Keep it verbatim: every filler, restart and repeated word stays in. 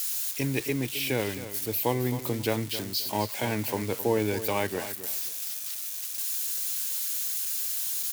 In the image shown, the following conjunctions are apparent from the Euler diagram.